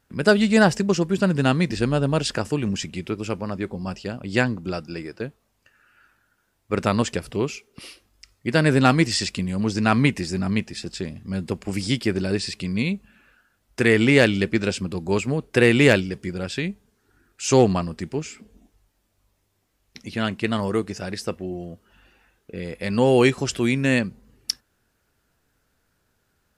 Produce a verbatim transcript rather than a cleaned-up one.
Μετά βγήκε ένας τύπος ο οποίος ήταν δυναμίτης. Εμένα δεν μ' άρεσε καθόλου η μουσική του, έδωσα από ένα-δύο κομμάτια. Youngblood λέγεται. Βρετανός κι αυτός. Ήταν δυναμίτης στη σκηνή όμως, δυναμίτης, δυναμίτης, έτσι. Με το που βγήκε δηλαδή στη σκηνή, τρελή αλληλεπίδραση με τον κόσμο, τρελή αλληλεπίδραση. Showman ο τύπος. Είχε έναν, και έναν ωραίο κιθαρίστα που ε, ενώ ο ήχος του είναι